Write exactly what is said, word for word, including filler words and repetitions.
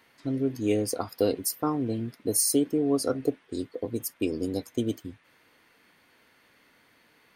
one hundred years after its founding, the city was at the peak of its building activity.